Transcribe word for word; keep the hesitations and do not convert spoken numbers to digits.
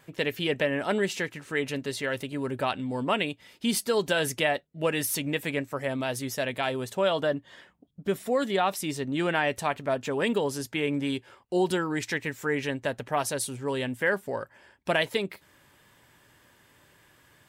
I think that if he had been an unrestricted free agent this year, I think he would have gotten more money. He still does get what is significant for him, as you said, a guy who has toiled. And before the offseason, you and I had talked about Joe Ingles as being the older restricted free agent that the process was really unfair for. But I think